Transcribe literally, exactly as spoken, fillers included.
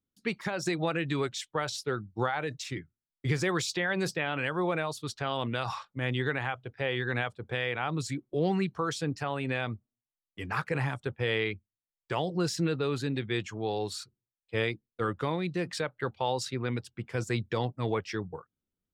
because they wanted to express their gratitude, because they were staring this down and everyone else was telling them, no, man, you're going to have to pay. You're going to have to pay. And I was the only person telling them, you're not going to have to pay. Don't listen to those individuals. Okay. They're going to accept your policy limits because they don't know what you're worth.